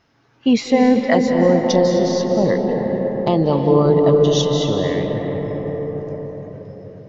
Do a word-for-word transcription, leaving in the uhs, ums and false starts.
He served as Lord Justice Clerk and the Lord of Justiciary.